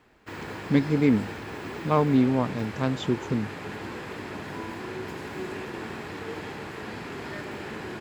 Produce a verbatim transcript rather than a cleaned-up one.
Maggie Lim, Lou Mee Wah and Tan Soo Khoon